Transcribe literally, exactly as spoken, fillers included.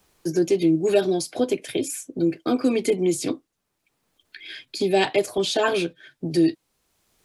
se doter d'une gouvernance protectrice, donc un comité de mission, qui va être en charge de